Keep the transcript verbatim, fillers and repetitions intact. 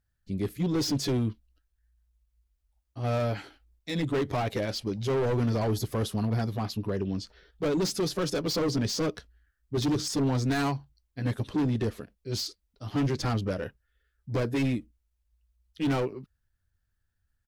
If you listen to uh, any great podcast, but Joe Rogan is always the first one. I'm going to have to find some greater ones. But listen to his first episodes and they suck. But you listen to the ones now and they're completely different. It's a hundred times better. But the, you know,